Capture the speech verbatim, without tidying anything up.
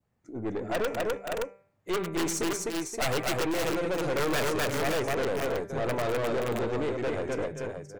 गेले. अरे अरे अरे एक बेसिक आहे की त्यांनी ठरवलं मला माझ्या माझ्या पद्धतीने इकडे राहायचं.